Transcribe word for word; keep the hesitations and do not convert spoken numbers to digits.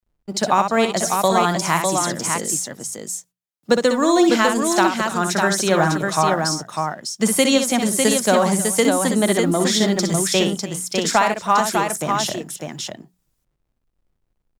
to operate as full-on taxi services. But the ruling but hasn't the ruling stopped hasn't the controversy, stopped around, controversy the around the cars. The city of San Francisco has since submitted a motion to the state to try to pause the expansion.